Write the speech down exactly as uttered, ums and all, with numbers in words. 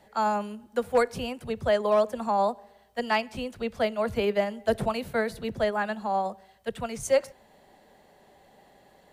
Um, the fourteenth, we play Laurelton Hall. The nineteenth, we play North Haven. The twenty-first, we play Lyman Hall. The twenty-sixth,